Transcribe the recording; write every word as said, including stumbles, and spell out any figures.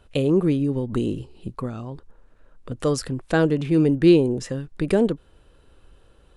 Angry you will be, he growled. But those confounded human beings have begun to